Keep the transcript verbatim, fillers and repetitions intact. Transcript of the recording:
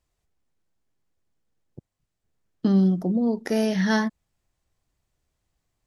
Ừ, cũng ok ha.